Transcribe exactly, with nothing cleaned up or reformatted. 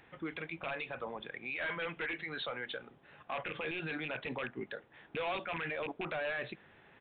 Twitter की कहानी खत्म हो जाएगी। I am predicting this on your channel. After five years there will be nothing called Twitter. They all come and और कुछ आया ऐसी